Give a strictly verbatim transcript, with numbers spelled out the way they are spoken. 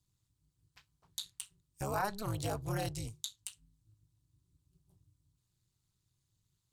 Ẹ̀wà dùn jẹ búrẹ́dì.